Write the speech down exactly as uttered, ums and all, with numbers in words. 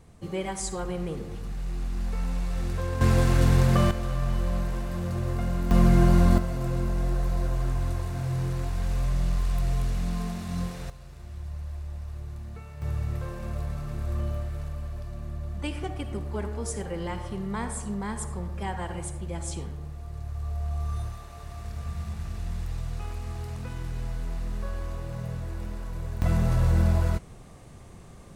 Libera suavemente. Deja que tu cuerpo se relaje más y más con cada respiración.